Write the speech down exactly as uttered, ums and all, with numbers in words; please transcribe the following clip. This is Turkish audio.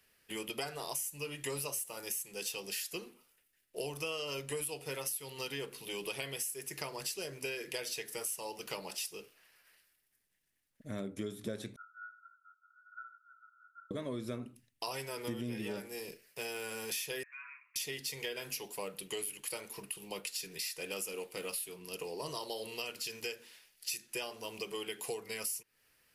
diyordu. Ben aslında bir göz hastanesinde çalıştım. Orada göz operasyonları yapılıyordu. Hem estetik amaçlı hem de gerçekten sağlık amaçlı. Ee, göz gerçekten organ, o yüzden Aynen dediğin öyle. gibi. Yani eee, şey şey için gelen çok vardı. Gözlükten kurtulmak için işte lazer operasyonları olan, ama onun haricinde ciddi anlamda böyle korneasını